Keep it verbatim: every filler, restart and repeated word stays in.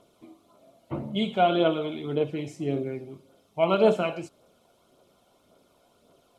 ഈ കാലയളവിൽ ഇവിടെ ഫേസ് ചെയ്യാൻ കഴിഞ്ഞു. വളരെ സാറ്റിസ്ഫൈ